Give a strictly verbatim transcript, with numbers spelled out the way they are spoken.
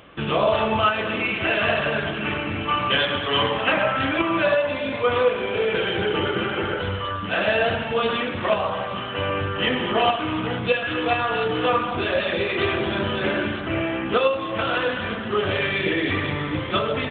His almighty hand can protect you anywhere. And when you cross, you cross through Death Valley someday.